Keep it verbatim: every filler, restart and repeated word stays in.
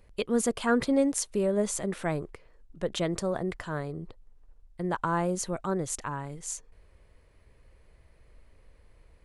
It was a countenance fearless and frank, but gentle and kind, and the eyes were honest eyes.